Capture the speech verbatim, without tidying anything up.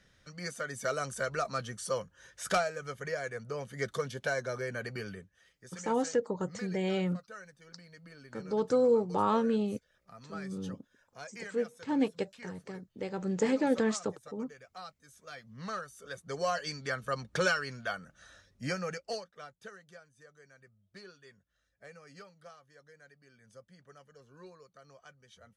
Based on this alongside Black Magic Sound. Sky level for the item. Don't forget Country Tiger going in the building. 싸웠을 것 같은데 너도 마음이 좀 불편했겠다. 그러니까 내가 문제 해결도 할 수 없고. The War Indian from Clarendon. You know the outlaw Terry Ganzi are going in the building. I know Young Garvey are going in the building. So people now for those roll out and no admission.